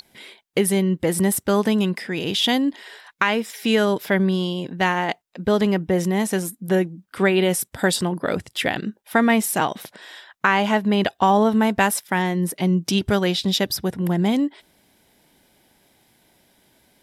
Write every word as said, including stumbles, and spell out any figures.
is in business building and creation. I feel for me that building a business is the greatest personal growth gym for myself. I have made all of my best friends and deep relationships with women